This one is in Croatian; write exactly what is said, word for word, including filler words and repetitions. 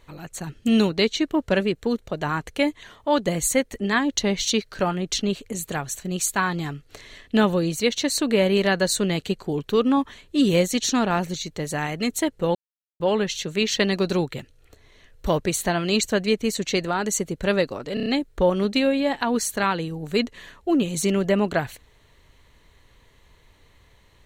nudeći po prvi put podatke o deset najčešćih kroničnih zdravstvenih stanja. Novo izvješće sugerira da su neki kulturno i jezično različite zajednice pogođene bolešću više nego druge. Popis stanovništva dvije tisuće dvadeset prve. godine ponudio je Australiji uvid u njezinu demografiju.